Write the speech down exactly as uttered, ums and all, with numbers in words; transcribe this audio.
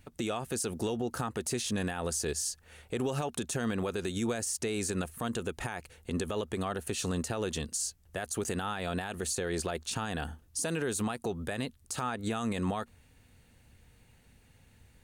the Office of Global Competition Analysis. It will help determine whether the U S stays in the front of the pack in developing artificial intelligence. That's with an eye on adversaries like China. Senators Michael Bennet, Todd Young, and Mark